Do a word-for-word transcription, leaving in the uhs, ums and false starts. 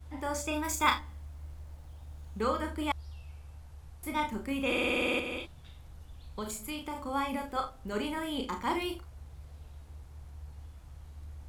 担当していました。朗読やが得意です。落ち着いた声色とノリのいい明るい